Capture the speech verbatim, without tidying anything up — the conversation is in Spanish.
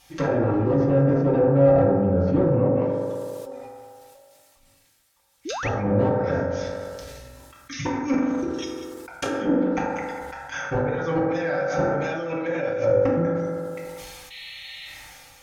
Para la iglesia antes era una abominación, ¿no? Por eso me pegas, me pegas, me pegas.